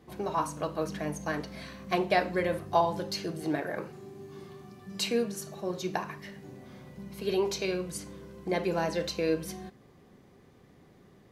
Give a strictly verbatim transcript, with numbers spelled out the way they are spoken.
from the hospital post-transplant and get rid of all the tubes in my room. Tubes hold you back. Feeding tubes, nebulizer tubes.